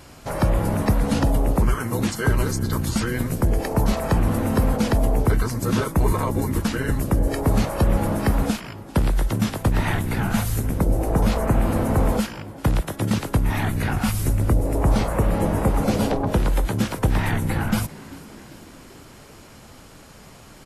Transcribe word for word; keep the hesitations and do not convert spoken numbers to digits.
Ohne Änderung zählen, ist nicht abzusehen. Hacker sind sehr wertvoll, aber unbequem. Hacker. Hacker. Hacker.